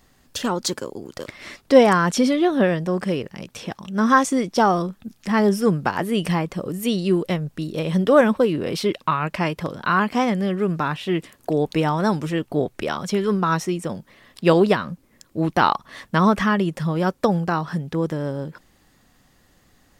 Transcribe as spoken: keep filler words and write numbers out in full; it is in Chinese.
跳这个舞的。对啊，其实任何人都可以来跳，然后它是叫它的 Zumba Z 开头 Z U M B A， 很多人会以为是 R 开头的 R 开的那个 Zumba 是国标，那我们不是国标，其实 Zumba 是一种有氧舞蹈，然后它里头要动到很多的